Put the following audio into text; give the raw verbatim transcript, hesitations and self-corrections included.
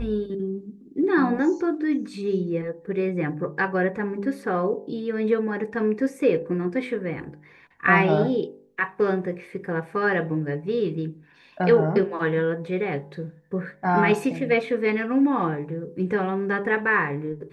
Sim. Não, não Nossa. todo dia. Por exemplo, agora tá muito sol e onde eu moro tá muito seco, não tá chovendo. Aham, Aí, a planta que fica lá fora, a Bougainville, eu, eu aham. molho ela direto. Por... Ah, Mas se sim. tiver chovendo, eu não molho. Então ela não dá trabalho.